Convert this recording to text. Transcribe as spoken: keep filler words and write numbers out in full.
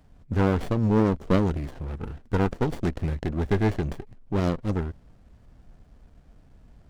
There are some moral qualities, however, that are closely connected with efficiency, while other